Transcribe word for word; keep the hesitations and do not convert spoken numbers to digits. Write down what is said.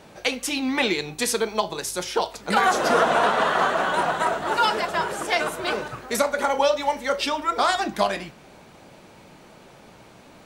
eighteen million dissident novelists are shot, and that's true. God, that upsets me. Is that the kind of world you want for your children? I haven't got any